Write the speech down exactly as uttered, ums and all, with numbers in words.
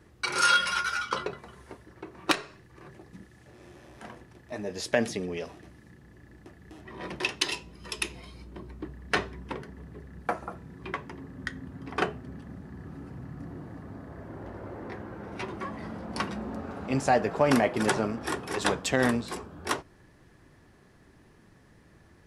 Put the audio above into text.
and the dispensing wheel. Inside the coin mechanism is what turns